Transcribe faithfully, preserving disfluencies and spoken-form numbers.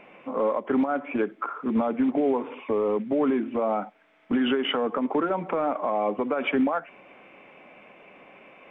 атрымаць як на один голас болей за бліжэйшага канкурэнта, а задачай Макс